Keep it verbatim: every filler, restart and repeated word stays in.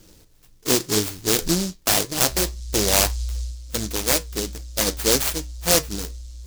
It was written by Robert Bloch and directed by Joseph Pedler.